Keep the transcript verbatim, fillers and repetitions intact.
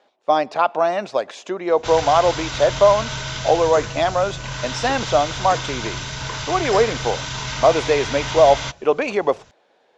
Find top brands like Studio Pro Model Beats headphones, Polaroid cameras, and Samsung Smart T Vs. So what are you waiting for? Mother's Day is May twelfth. It'll be here before.